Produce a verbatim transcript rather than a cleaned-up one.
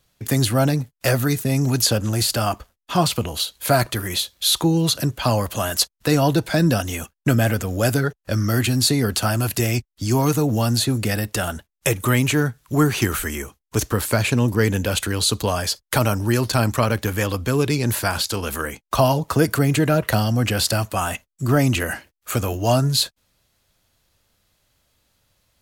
things running, everything would suddenly stop. Hospitals, factories, schools, and power plants, they all depend on you. No matter the weather, emergency, or time of day, you're the ones who get it done. At Grainger, we're here for you. With professional-grade industrial supplies, count on real-time product availability and fast delivery. Call, click Grainger dot com, or just stop by. Grainger, for the ones